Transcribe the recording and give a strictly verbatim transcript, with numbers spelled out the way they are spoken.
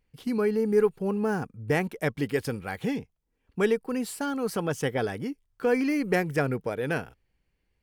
के मैले मेरो फोनमा ब्याङ्क एप्लिकेसन राखेँ? मैले कुनै सानो समस्याका लागि कहिल्यै ब्याङ्क जानु परेन।